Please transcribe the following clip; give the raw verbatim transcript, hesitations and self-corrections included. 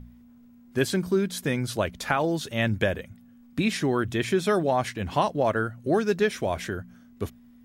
This includes things like towels and bedding. Be sure dishes are washed in hot water or the dishwasher